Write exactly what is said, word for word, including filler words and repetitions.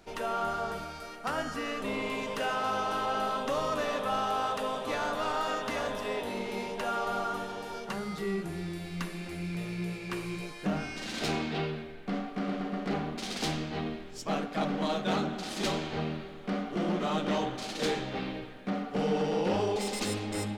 Angelita, volevamo chiamarti Angelita, Angelita. Sbarcammo ad Anzio una notte.